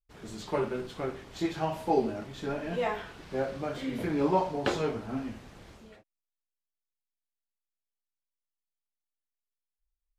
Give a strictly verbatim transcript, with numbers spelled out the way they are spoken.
Because there's quite a bit, it's quite a, see it's half full now, you see that, yeah? Yeah. Yeah, most, you're feeling a lot more sober now, aren't you?